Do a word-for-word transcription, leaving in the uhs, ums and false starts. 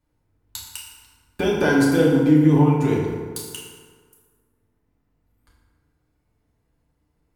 ten times ten will give you one hundred.